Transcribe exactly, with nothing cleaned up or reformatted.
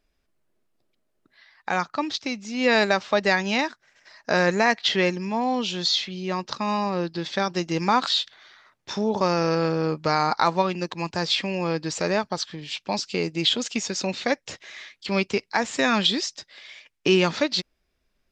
Alors, comme je t'ai dit euh, la fois dernière, euh, là actuellement, je suis en train euh, de faire des démarches pour euh, bah, avoir une augmentation euh, de salaire parce que je pense qu'il y a des choses qui se sont faites qui ont été assez injustes. Et en fait,